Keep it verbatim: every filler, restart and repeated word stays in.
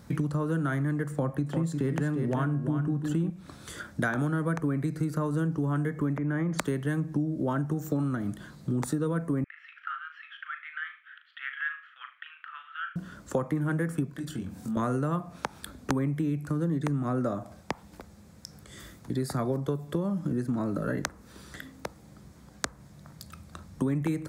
two thousand nine hundred forty-three, state rank one two two three. Diamond Harbour twenty-three thousand two hundred twenty-nine, state rank two one two four nine. Murshidabad twenty-six thousand six hundred twenty-nine, state rank fourteen thousand four hundred fifty-three. Malda twenty-eight thousand, it is Malda. It is Sagar Dotto, it is Malda, right? twenty-eight